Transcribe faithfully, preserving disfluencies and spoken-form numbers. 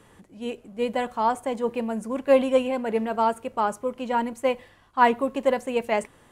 ये ये दरख्वास्त है जो कि मंजूर कर ली गई है। मरीम नवाज़ के पासपोर्ट की जानिब से हाई कोर्ट की तरफ से ये फैसला